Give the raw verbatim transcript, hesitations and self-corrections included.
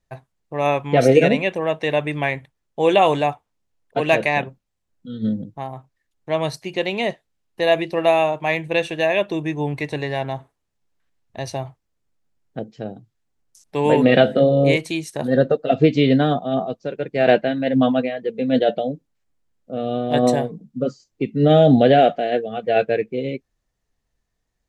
थोड़ा क्या भेज मस्ती रहा हूँ? करेंगे, थोड़ा तेरा भी माइंड। ओला ओला। ओला अच्छा अच्छा। कैब। हम्म हम्म। हाँ। थोड़ा मस्ती करेंगे, तेरा भी थोड़ा माइंड फ्रेश हो जाएगा, तू भी घूम के चले जाना, ऐसा। अच्छा। भाई तो मेरा तो ये चीज था। मेरा तो काफी चीज ना अ, अक्सर कर क्या रहता है मेरे मामा के यहाँ जब भी मैं जाता हूँ, अच्छा। अ, बस इतना मजा आता है वहां जा करके।